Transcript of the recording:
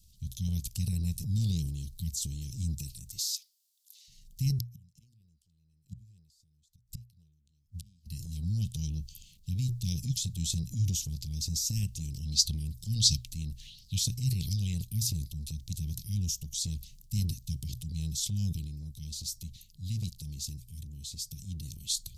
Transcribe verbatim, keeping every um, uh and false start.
jotka ovat keränneet miljoonia katsojia internetissä. TED ja muotoilu ja viittaa yksityisen yhdysvaltalaisen säätiön omistamaan konseptiin, jossa eri alojen asiantuntijat pitävät alustuksia TED-tapahtumien sloganin mukaisesti levittämisen arvoisista ideoista.